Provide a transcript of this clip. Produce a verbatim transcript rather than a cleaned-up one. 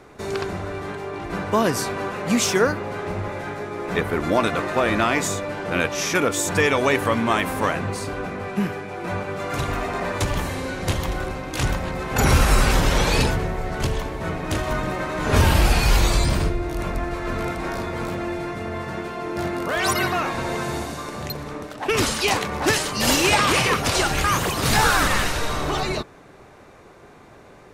Buzz, you sure? If it wanted to play nice, then it should have stayed away from my friends.